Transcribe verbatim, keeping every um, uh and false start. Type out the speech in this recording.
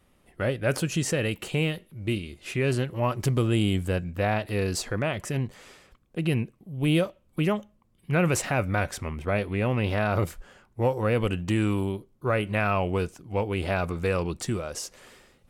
right? That's what she said. It can't be. She doesn't want to believe that that is her max. And again, we we don't, none of us have maximums, right? We only have what we're able to do right now with what we have available to us.